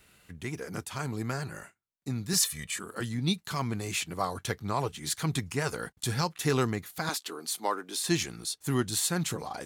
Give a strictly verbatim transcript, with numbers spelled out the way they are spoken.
data in a timely manner. In this future, a unique combination of our technologies come together to help Taylor make faster and smarter decisions through a decentralized